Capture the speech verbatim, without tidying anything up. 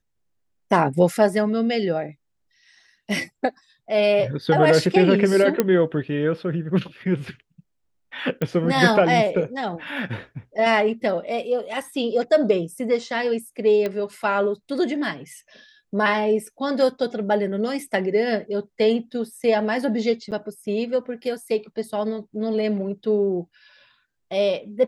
Tá, vou fazer o meu melhor. É, O seu eu melhor acho que é certeza que é melhor que isso. o meu, porque eu sou horrível com isso. Eu sou muito Não, é, detalhista. não. Ah, então, é, eu, assim, eu também, se deixar, eu escrevo, eu falo, tudo demais. Mas quando eu estou trabalhando no Instagram, eu tento ser a mais objetiva possível, porque eu sei que o pessoal não, não lê muito.